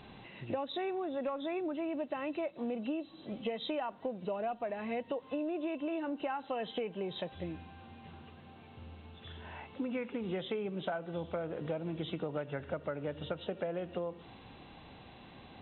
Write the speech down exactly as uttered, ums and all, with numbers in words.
Doctor doctor मुझे ये बताएं कि मिर्गी जैसे आपको दौरा पड़ा है तो इमीडिएटली हम क्या फर्स्ट एड ले सकते हैं? इमीडिएटली जैसे ही मिसाल के तौर पर घर में किसी को अगर झटका पड़ गया तो सबसे पहले तो